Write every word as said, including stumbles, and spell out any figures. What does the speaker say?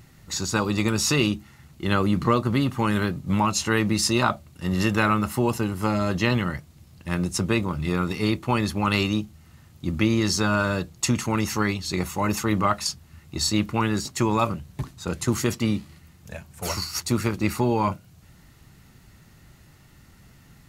So that what you're going to see, you know, you broke a B point of it, monster A B C up, and you did that on the fourth of uh, January, and it's a big one. You know, the A point is one eighty, your B is uh, two twenty-three, so you get forty-three bucks. Your C point is two eleven, so two fifty, yeah, four. two fifty-four.